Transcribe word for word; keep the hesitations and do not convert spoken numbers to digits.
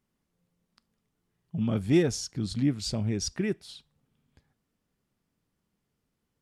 uma vez que os livros são reescritos,